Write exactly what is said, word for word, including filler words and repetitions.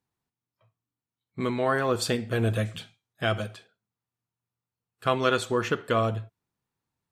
Memorial of Saint Benedict, Abbot. Come, let us worship God.